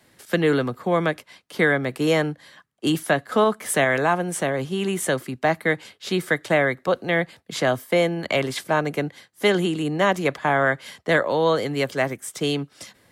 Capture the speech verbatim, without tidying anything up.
Fionnuala McCormack, Ciara McGeehan, Aoife Cook, Sarah Lavin, Sarah Healy, Sophie Becker, Schieffer Cleric Butner, Michelle Finn, Eilish Flanagan, Phil Healy, Nadia Power. They're all in the athletics team.